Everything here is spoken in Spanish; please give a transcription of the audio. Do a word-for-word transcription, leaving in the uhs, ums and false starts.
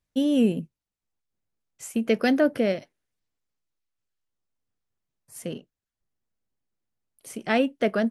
Y sí, te cuento que sí, sí, ahí te cuento.